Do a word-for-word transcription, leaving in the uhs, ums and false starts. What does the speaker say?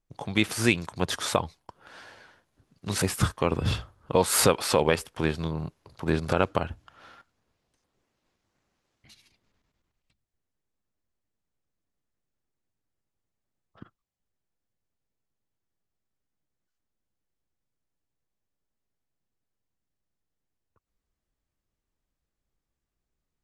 com um bifezinho, com uma discussão. Não sei se te recordas. Ou se sou- soubeste, podias não, podias não estar a par.